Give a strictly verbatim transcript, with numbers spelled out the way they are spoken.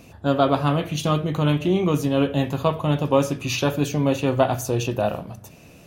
و به همه پیشنهاد میکنم که این گزینه رو انتخاب کنه تا باعث پیشرفتشون بشه و افزایش درآمد.